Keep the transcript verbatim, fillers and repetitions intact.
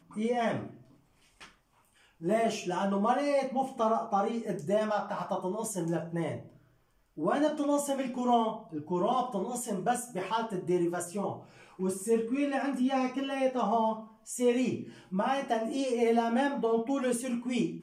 اي ام. ليش؟ لانه مرات مفترق طريق قدامك حتى تنقسم لاثنين. وين بتنقسم الكورون؟ الكورون بتنقسم بس بحاله الديريفاسيون، والسيركوي اللي عندي اياها كلياتها هون سيري، معناتها الاي اي لا ميم دون تو لو سيركوي.